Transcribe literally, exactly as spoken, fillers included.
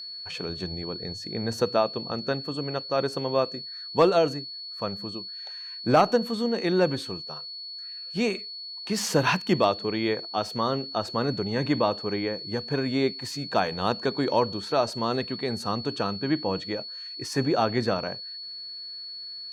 معشر الجن والانس ان استطعتم ان تنفذوا من اقطار السماوات والارض فانفذوا لا تنفذون الا بسلطان. یہ کس سرحد کی بات ہو رہی ہے؟ آسمان آسمان دنیا کی بات ہو رہی ہے یا پھر یہ کسی کائنات کا کوئی اور دوسرا آسمان ہے؟ کیونکہ انسان تو چاند پہ بھی پہنچ گیا، اس سے بھی آگے جا رہا ہے.